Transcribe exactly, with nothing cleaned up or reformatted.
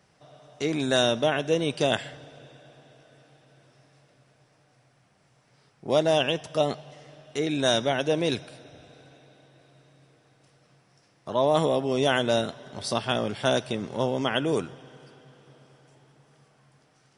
إلا بعد نكاح، ولا عتق إلا بعد ملك. رواه أبو يعلى وصححه الحاكم وهو معلول.